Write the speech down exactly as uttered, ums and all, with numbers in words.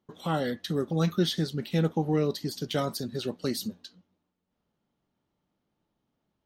required to relinquish his mechanical royalties to Johnson, his replacement.